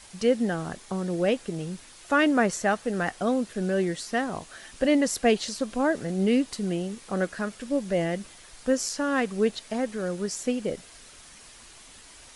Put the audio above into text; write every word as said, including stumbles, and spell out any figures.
did not, on awakening, find myself in my own familiar cell, but in a spacious apartment, new to me, on a comfortable bed, beside which Edra was seated.